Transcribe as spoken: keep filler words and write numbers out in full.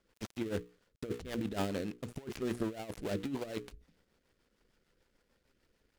here, so it can be done. And unfortunately for Ralph, who I do like,